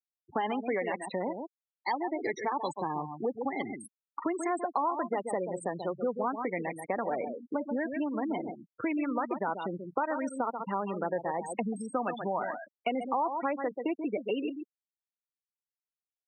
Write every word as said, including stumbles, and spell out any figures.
Planning for your next trip? Elevate your travel style with Quince. Quince has all the jet-setting essentials you'll want for your next getaway, like European linen, premium luggage options, buttery soft Italian leather bags, and so much more. And it's all priced at fifty to eighty